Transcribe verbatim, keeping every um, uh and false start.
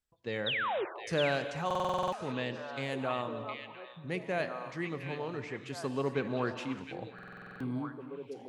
there to, to help supplement and um, make that dream of home ownership just a little bit more achievable.